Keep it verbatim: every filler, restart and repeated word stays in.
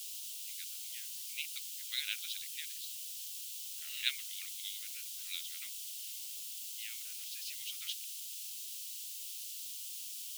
En Cataluña, un hito, que fue ganar las elecciones. Pero miramos, luego no pudo gobernar, pero las ganó. Y ahora no sé si vosotros...